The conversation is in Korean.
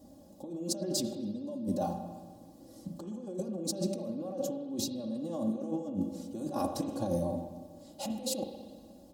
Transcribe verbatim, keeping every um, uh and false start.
거기 농사를 짓고 있는 겁니다. 그리고 여기가 농사 짓기 얼마나 좋은 곳이냐면요. 여러분, 여기가 아프리카예요. 햇볕이